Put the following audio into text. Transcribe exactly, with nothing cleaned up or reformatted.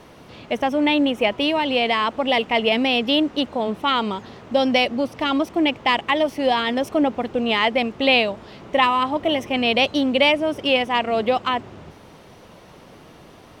Esta es una iniciativa liderada por la Alcaldía de Medellín y Confama, donde buscamos conectar a los ciudadanos con oportunidades de empleo, trabajo que les genere ingresos y desarrollo a